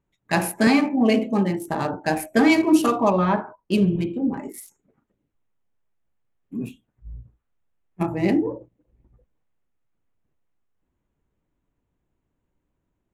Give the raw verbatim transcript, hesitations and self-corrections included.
Castanha com leite condensado, castanha com chocolate e muito mais. Tá vendo?